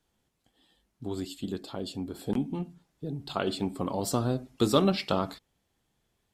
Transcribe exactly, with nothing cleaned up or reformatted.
Wo sich viele Teilchen befinden, werden Teilchen von außerhalb besonders stark.